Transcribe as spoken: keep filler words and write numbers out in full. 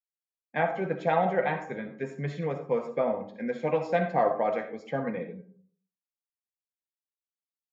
After the Challenger accident, this mission was postponed, and the Shuttle Centaur project was terminated.